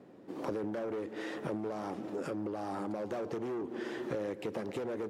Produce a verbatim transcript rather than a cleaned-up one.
podem veure amb, la, amb, la, amb el deute viu eh, que tanquem aquest